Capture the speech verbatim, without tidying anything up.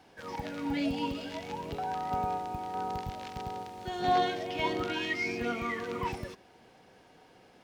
Life can be so